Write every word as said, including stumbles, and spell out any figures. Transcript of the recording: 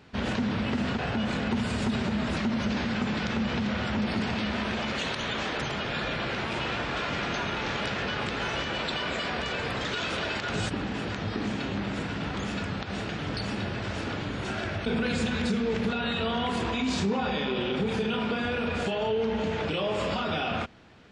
Representative flying off Israel with the number four, Graf Haga.